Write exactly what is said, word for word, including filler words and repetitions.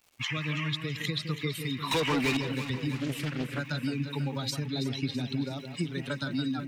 Suave no este gesto que Feijóo volvería a repetir, bufa, retrata bien cómo va a ser la legislatura y retrata bien la